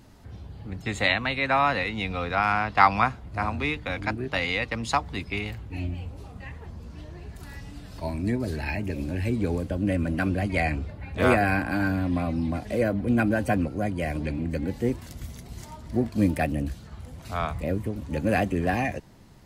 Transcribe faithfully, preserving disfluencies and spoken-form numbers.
Mình chia sẻ mấy cái đó để nhiều người ta trồng á, ta không biết cách tỉa chăm sóc gì kia. Ừ. Còn nếu mà lại đừng thấy dù trong đây mình năm lá vàng, dạ. ấy, à, à, mà mà ấy, năm lá xanh một lá vàng, đừng đừng có tiếc, vuốt nguyên cành này, à. kéo xuống, đừng có lại từ lá.